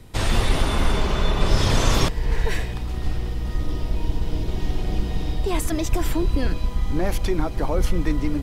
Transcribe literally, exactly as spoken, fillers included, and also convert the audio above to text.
Wie hast du mich gefunden? Neftin hat geholfen, den Dimensionen